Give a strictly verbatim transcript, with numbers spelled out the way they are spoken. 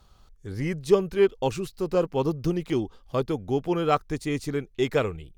হৃদযন্ত্রের অসুস্থতার পদধ্বনিকেও হয়তো গোপনে রাখতে চেয়েছিলেন এ কারণেই